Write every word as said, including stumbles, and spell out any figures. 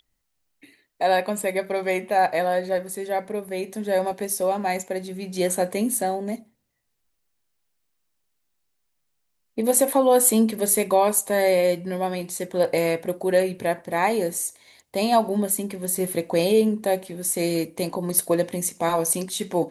Ela consegue aproveitar, ela já, você já aproveita, já é uma pessoa a mais para dividir essa atenção, né? E você falou assim que você gosta, é, normalmente você pla- é, procura ir para praias. Tem alguma assim que você frequenta, que você tem como escolha principal, assim, que tipo,